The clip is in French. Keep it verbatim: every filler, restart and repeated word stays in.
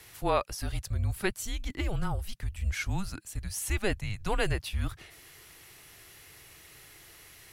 Parfois, ce rythme nous fatigue et on a envie que d'une chose, c'est de s'évader dans la nature